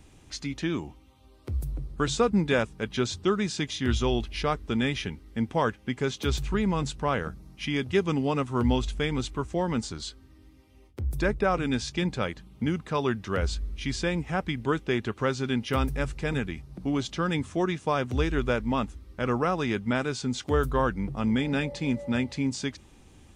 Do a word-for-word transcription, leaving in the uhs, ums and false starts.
sixty-two. Her sudden death at just thirty-six years old shocked the nation, in part because just three months prior, she had given one of her most famous performances. Decked out in a skin-tight, nude-colored dress, she sang Happy Birthday to President John F. Kennedy, who was turning forty-five later that month, at a rally at Madison Square Garden on May nineteenth, nineteen sixty.